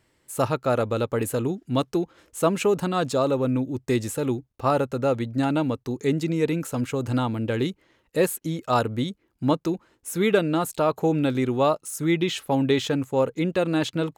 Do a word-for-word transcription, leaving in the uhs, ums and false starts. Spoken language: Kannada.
ಸಹಕಾರ ಬಲಪಡಿಸಲು ಮತ್ತು ಸಂಶೋಧನಾ ಜಾಲವನ್ನು ಉತ್ತೇಜಿಸಲು ಭಾರತದ ವಿಜ್ಞಾನ ಮತ್ತು ಎಂಜಿನಿಯರಿಂಗ್ ಸಂಶೋಧನಾ ಮಂಡಳಿ ಎಸ್ಇಆರ್ ಬಿ ಮತ್ತು ಸ್ವೀಡನ್ನ ಸ್ಟಾಕ್ಹೋಮ್ನಲ್ಲಿರುವ ಸ್ವೀಡಿಷ್ ಫೌಂಡೇಶನ್ ಫಾರ್ ಇಂಟರ್ನ್ಯಾಷನಲ್